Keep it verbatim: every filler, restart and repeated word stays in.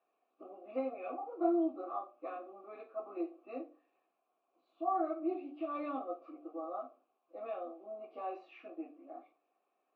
bilemiyorum ama dağıldı. Yani bunu böyle kabul etti. Sonra bir hikaye anlatıldı bana. Emel Hanım bunun hikayesi şu dediler.